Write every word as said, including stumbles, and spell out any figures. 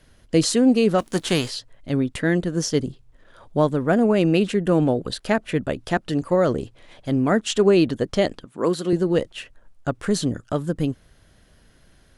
They soon gave up the chase and returned to the city, while the runaway major domo was captured by Captain Coralie and marched away to the tent of Rosalie the Witch, a prisoner of the Pink.